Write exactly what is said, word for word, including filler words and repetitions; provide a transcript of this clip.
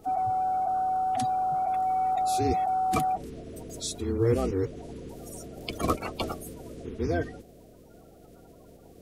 See, steer right under it. Be there.